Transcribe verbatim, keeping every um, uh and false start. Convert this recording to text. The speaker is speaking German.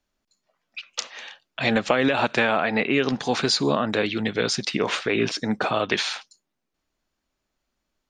Eine Weile hatte er eine Ehrenprofessur an der University of Wales in Cardiff.